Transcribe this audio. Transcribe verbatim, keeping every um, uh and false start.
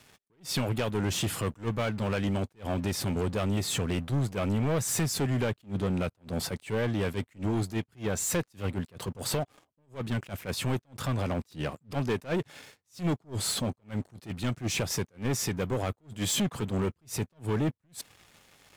Si on regarde le chiffre global dans l'alimentaire en décembre dernier sur les douze derniers mois, c'est celui-là qui nous donne la tendance actuelle et avec une hausse des prix à sept virgule quatre pour cent, on voit bien que l'inflation est en train de ralentir. Dans le détail, si nos courses ont quand même coûté bien plus cher cette année, c'est d'abord à cause du sucre dont le prix s'est envolé plus